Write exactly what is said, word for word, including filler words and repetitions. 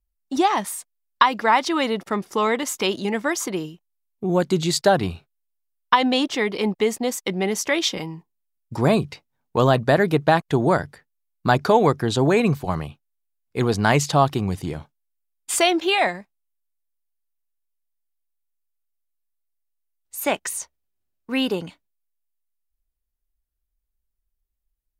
Yes, I graduated from Florida State University. What did you study? I majored in business administration. Great. Well, I'd better get back to work. My coworkers are waiting for me. It was nice talking with you. Same here. six. Reading.